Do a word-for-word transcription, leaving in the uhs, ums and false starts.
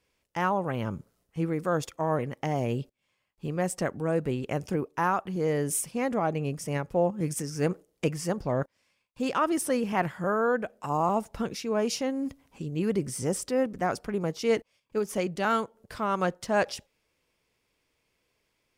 Alaram, he reversed R and A. He messed up Roby, and throughout his handwriting example, his exem- exemplar, he obviously had heard of punctuation. He knew it existed, but that was pretty much it. It would say, don't, comma, touch.